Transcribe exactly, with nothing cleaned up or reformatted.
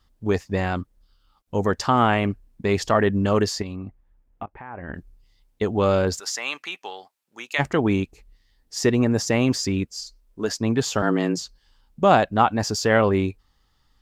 with them, over time, they started noticing a pattern. It was the same people week after week, sitting in the same seats, listening to sermons, but not necessarily